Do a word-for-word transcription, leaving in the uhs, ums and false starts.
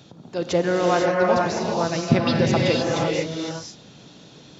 the general one, like the more specific one, like you can meet the subject in Chinese.